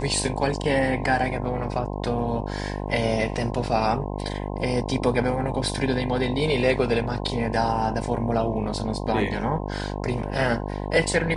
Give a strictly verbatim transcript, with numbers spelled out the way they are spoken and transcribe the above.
visto in qualche gara che avevano fatto eh, tempo fa, eh, tipo che avevano costruito dei modellini Lego delle macchine da, da Formula uno, se non Sì, sbaglio, no? Prima- eh, e c'erano